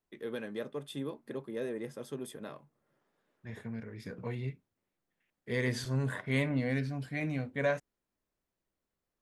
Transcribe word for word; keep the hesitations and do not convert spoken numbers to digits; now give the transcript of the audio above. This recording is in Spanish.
eh, bueno, enviar tu archivo, creo que ya debería estar solucionado. Déjame revisar. Oye, eres un genio, eres un genio. Gracias.